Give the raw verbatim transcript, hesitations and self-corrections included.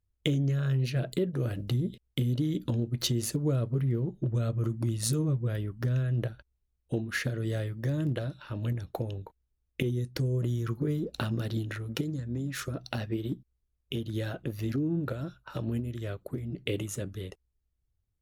Enyanja Edward eri omu bukiizi bwa buryo bwa burigwizooba bwa Uganda omu sharo ya Uganda hamwe na Congo. Eyetoreirwe amarindiro g'enyamaishwa abiri erya Virunga hamwe n'erya Queen Elizabeth.